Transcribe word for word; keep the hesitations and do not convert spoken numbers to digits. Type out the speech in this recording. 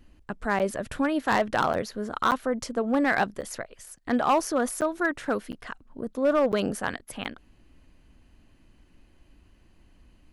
A prize of twenty-five dollars was offered to the winner of this race, and also a silver trophy cup with little wings on its handle.